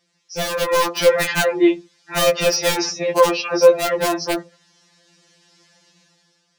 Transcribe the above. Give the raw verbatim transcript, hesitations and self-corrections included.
زن واکه بخندی، هر کسی هستی باش ازت می‌ترسم.